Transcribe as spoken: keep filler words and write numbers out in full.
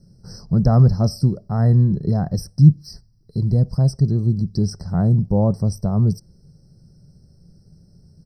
Und damit hast du ein, ja, es gibt, in der Preiskategorie gibt es kein Board, was damit